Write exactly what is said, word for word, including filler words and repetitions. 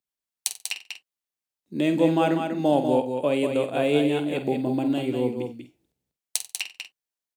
Nengo mar mogo oidho ahinya e boma ma Nairobi